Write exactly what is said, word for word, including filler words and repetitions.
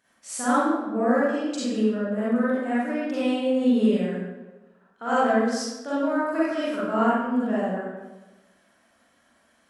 some worthy to be remembered every day in the year, others, the more quickly forgotten the better.